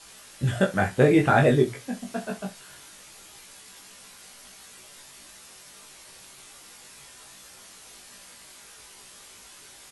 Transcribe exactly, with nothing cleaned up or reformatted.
محتاج يتعالج.